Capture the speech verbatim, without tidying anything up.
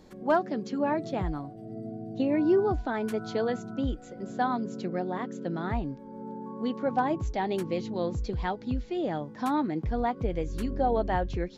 Welcome to our channel. Here you will find the chillest beats and songs to relax the mind. We provide stunning visuals to help you feel calm and collected as you go about your